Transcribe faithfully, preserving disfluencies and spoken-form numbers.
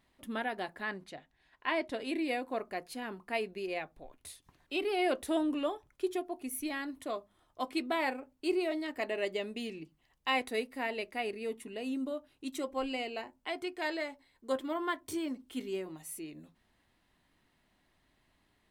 mar Aga Khan cha, aeto irieyo korka cham ka idhi airport. Irieyo tonglo, kichopo Kisian to okibar, irieyo nyaka daraja mbili. Aeto ikale ka irieyo Chula Imbo, ichopo Lela, aeto ikale got moro matin kirieyo Maseno.